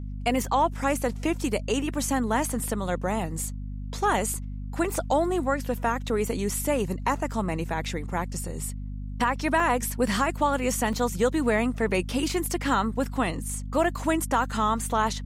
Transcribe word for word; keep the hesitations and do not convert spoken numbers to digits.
And is all priced at fifty to eighty percent less than similar brands. Plus, Quince only works with factories that use safe and ethical manufacturing practices. Pack your bags with high-quality essentials you'll be wearing for vacations to come with Quince. Go to quince.com slash